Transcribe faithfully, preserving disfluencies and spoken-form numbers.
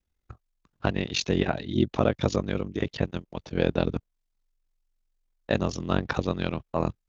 Hani işte ya iyi para kazanıyorum diye kendimi motive ederdim. En azından kazanıyorum falan.